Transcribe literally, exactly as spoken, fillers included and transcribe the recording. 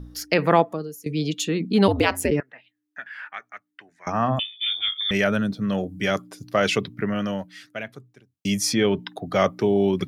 Европа да се види, че и на обяд се яде. А, а това яденето на обяд, това е, защото примерно това е някаква традиция от когато, да